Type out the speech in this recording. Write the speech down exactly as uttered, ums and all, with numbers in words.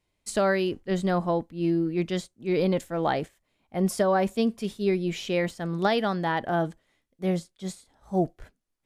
sorry, there's no hope. You, you're just, you're in it for life. And so I think to hear you share some light on that of there's just hope.